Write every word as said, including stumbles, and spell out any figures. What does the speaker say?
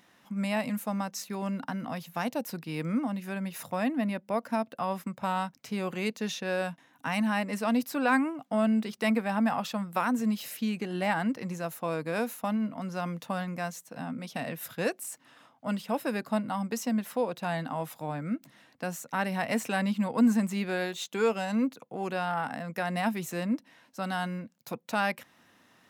mehr Informationen an euch weiterzugeben. Und ich würde mich freuen, wenn ihr Bock habt auf ein paar theoretische Einheiten. Ist auch nicht zu lang. Und ich denke, wir haben ja auch schon wahnsinnig viel gelernt in dieser Folge von unserem tollen Gast äh, Michael Fritz. Und ich hoffe, wir konnten auch ein bisschen mit Vorurteilen aufräumen, dass ADHSler nicht nur unsensibel, störend oder gar nervig sind, sondern total